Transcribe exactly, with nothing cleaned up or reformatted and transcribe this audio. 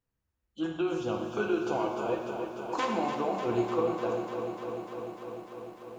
Il devient peu de temps après commandant de l'école d'artillerie.